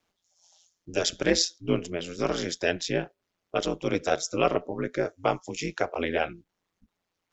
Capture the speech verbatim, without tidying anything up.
Després d'uns mesos de resistència, les autoritats de la república van fugir cap a l'Iran.